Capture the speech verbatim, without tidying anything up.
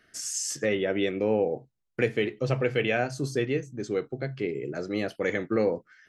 seguía viendo, prefer, o sea, prefería sus series de su época que las mías. Por ejemplo,